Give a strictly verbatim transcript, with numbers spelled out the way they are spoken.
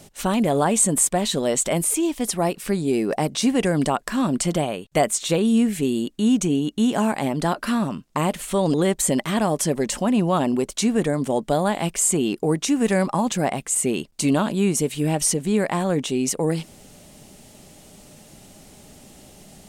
Find a licensed specialist and see if it's right for you at Juvederm dot com today. That's J U V E D E R M dot com. Add full lips in adults over twenty-one with Juvederm Volbella X C or Juvederm Ultra X C. Do not use if you have severe allergies or a